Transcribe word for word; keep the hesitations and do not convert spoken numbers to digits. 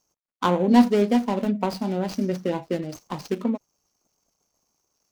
Algunas de ellas abren paso a nuevas investigaciones, así como